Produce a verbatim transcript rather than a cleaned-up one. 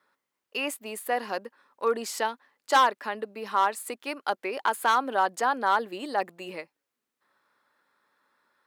ਇਸ ਦੀ ਸਰਹੱਦ ਓਡੀਸ਼ਾ, ਝਾਰਖੰਡ, ਬਿਹਾਰ, ਸਿੱਕਮ ਅਤੇ ਅਸਾਮ ਰਾਜਾਂ ਨਾਲ ਵੀ ਲੱਗਦੀ ਹੈ।